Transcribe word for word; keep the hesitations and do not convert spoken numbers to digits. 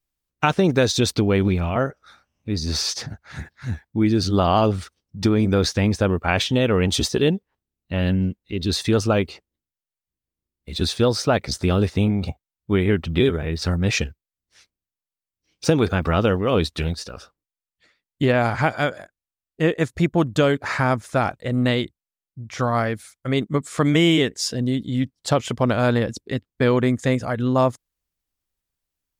I think that's just the way we are. It's just, we just love doing those things that we're passionate or interested in. And it just feels like, it just feels like it's the only thing we're here to do, right? It's our mission. Same with my brother. We're always doing stuff. Yeah. If people don't have that innate drive, I mean, for me, it's, and you, you touched upon it earlier, it's, it's building things. I love